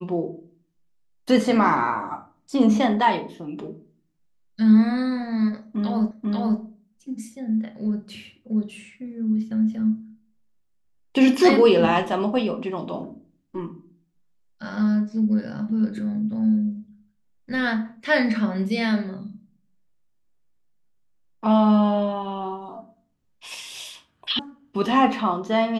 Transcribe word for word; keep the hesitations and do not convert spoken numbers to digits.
部，最起码近现代有分部。嗯，哦嗯嗯，哦，近现代，我去，我去，我想想，就是自哎，古以来咱们会有这种动物。嗯，啊，自古以来会有这种动物，那它很常见吗？呃，不太常见，